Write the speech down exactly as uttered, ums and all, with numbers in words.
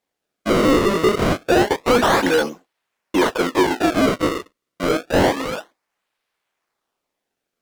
Jestem